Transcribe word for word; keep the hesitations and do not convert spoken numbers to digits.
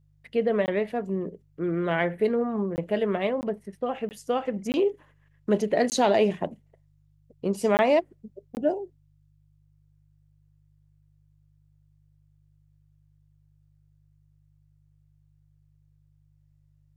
كده معرفة بن... عارفينهم بنتكلم معاهم، بس صاحب الصاحب دي ما تتقالش على اي حد. انت معايا كده؟